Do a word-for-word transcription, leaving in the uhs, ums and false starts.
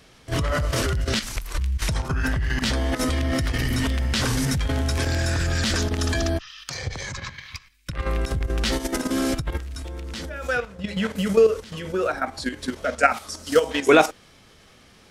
Well, you, you, you will you will have to, to adapt your business. Well,